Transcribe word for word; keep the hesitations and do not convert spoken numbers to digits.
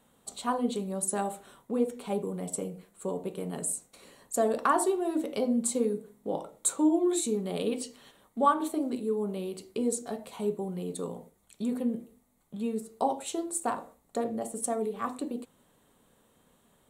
challenging yourself with cable knitting for beginners. So as we move into what tools you need, one thing that you will need is a cable needle. You can use options that don't necessarily have to be.